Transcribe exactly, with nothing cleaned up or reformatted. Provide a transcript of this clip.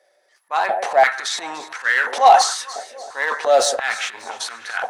by practicing Prayer Plus, Prayer Plus actions of some type.